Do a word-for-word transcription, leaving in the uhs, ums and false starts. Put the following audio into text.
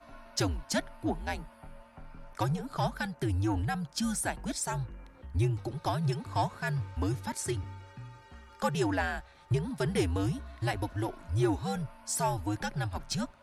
trồng chất của ngành. Có những khó khăn từ nhiều năm chưa giải quyết xong, nhưng cũng có những khó khăn mới phát sinh. Có điều là những vấn đề mới lại bộc lộ nhiều hơn so với các năm học trước.